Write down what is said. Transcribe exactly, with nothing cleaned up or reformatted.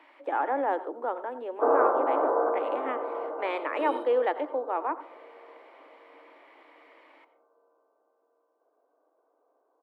Chợ đó là cũng gần đó, nhiều món ngon với bạn rất rẻ ha. Mà nãy ông kêu là cái khu Gò Vấp